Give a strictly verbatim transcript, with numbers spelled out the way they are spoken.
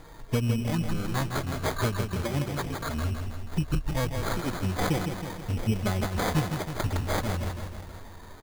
When the emperor Maximus heard that his emperor was coming, he prepared a citizen's gift and he invited him to be his friend.